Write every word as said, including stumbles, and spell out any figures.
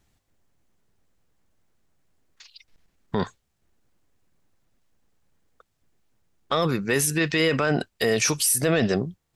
Hı. Abi Bez Bebe'ye ben e, çok izlemedim.